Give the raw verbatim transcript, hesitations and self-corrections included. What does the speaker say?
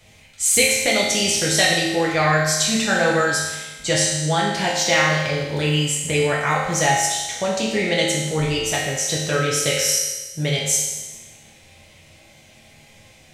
Six penalties for seventy-four yards, two turnovers, just one touchdown, and ladies, they were outpossessed twenty-three minutes and forty-eight seconds to thirty-six minutes